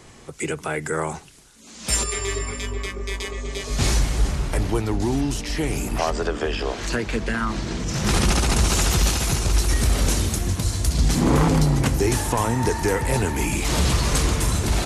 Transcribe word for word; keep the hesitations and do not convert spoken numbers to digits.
Got beat up by a girl. And when the rules change... Positive visual. Take her down. They find that their enemy